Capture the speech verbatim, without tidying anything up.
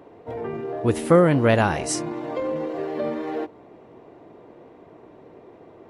with fur and red eyes.